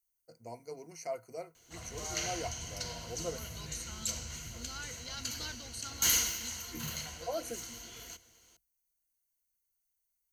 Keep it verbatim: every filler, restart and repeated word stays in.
damga vurmuş şarkılar birçoğu bunlar yaptılar yani. Onlar doksanlar. Bunlar yani bunlar doksanlar. Ama siz